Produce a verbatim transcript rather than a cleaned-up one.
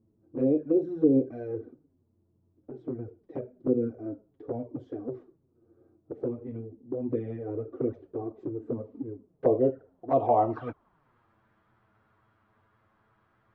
Now, this is a, a, a sort of tip that I, I taught myself. I thought, you know, one day I had a crushed box and I thought, you know, bugger, what harm can I